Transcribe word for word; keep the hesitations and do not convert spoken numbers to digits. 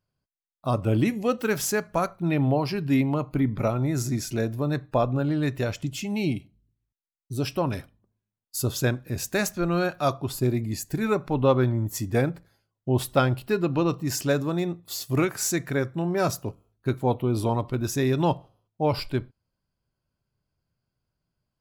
А дали вътре все пак не може да има прибрани за изследване паднали летящи чинии? Защо не? Съвсем естествено е, ако се регистрира подобен инцидент, останките да бъдат изследвани в свръхсекретно място, каквото е зона петдесет и едно. Още